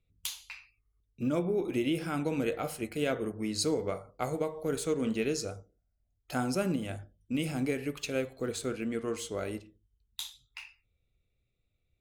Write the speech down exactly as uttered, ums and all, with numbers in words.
Nobu riri ihanga muri Afrika ya burugwizooba aho bakukoresa Orungereza, Tanzania n'ihanga eriri kukirayo kukoresa orurimi rw'Oruswahili.